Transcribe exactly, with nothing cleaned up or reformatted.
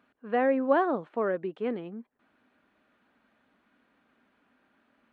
Very well for a beginning.